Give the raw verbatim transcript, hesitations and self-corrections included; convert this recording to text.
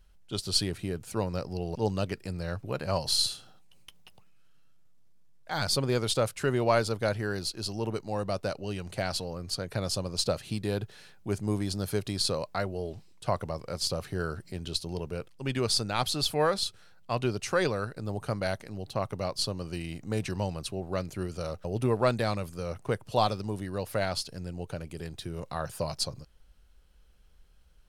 just to see if he had thrown that little little nugget in there. What else? Ah, some of the other stuff trivia-wise I've got here is, is a little bit more about that William Castle and so kind of some of the stuff he did with movies in the fifties, so I will talk about that stuff here in just a little bit. Let me do a synopsis for us. I'll do the trailer, and then we'll come back and we'll talk about some of the major moments. We'll run through the, we'll do a rundown of the quick plot of the movie real fast, and then we'll kind of get into our thoughts on it.